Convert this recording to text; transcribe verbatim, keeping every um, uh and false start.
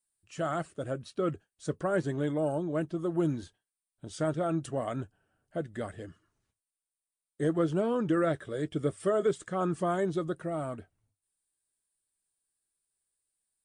Chaff that had stood surprisingly long went to the winds, and Saint Antoine had got him. It was known directly to the furthest confines of the crowd.